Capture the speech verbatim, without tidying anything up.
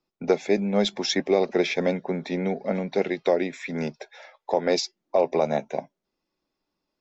De fet, no és possible el creixement continu en un territori finit, com és el planeta.